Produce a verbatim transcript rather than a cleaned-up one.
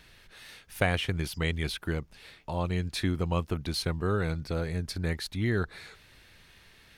fashion this manuscript on into the month of December and uh, into next year.